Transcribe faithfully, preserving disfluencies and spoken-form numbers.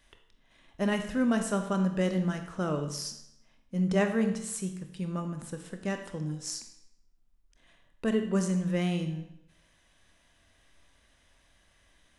And I threw myself on the bed in my clothes, endeavoring to seek a few moments of forgetfulness. But it was in vain.